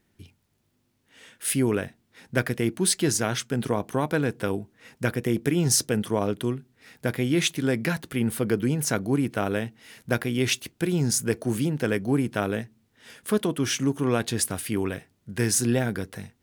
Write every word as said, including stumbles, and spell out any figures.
Fiule, dacă te-ai pus chezaș pentru aproapele tău, dacă te-ai prins pentru altul, dacă ești legat prin făgăduința gurii tale, dacă ești prins de cuvintele gurii tale, fă totuși lucrul acesta, fiule, dezleagă-te,